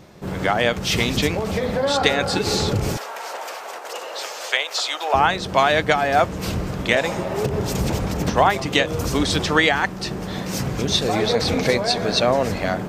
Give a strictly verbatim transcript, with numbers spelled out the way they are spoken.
Nagaev changing stances. Feints utilized by Nagaev. Getting, trying to get Busa to react. Busa using some feints of his own here.